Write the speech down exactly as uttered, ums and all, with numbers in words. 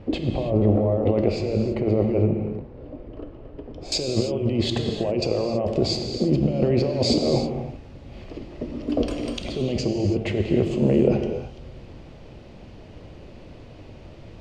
two positive wires, like I said, because I've got a set of L E D strip lights that I run off this, these batteries also. So it makes it a little bit trickier for me to